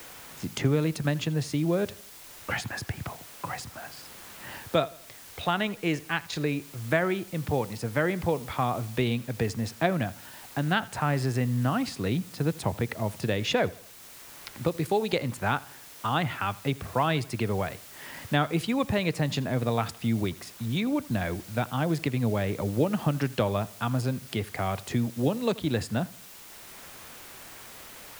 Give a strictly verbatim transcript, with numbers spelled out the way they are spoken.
Is it too early to mention the C word? Christmas, people, Christmas. But planning is actually very important. It's a very important part of being a business owner. And that ties us in nicely to the topic of today's show. But before we get into that, I have a prize to give away. Now, if you were paying attention over the last few weeks, you would know that I was giving away a one hundred dollar Amazon gift card to one lucky listener